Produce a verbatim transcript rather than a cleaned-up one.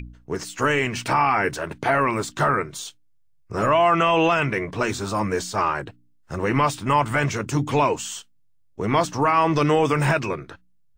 with strange tides and perilous currents. There are no landing places on this side, and we must not venture too close. We must round the northern headland,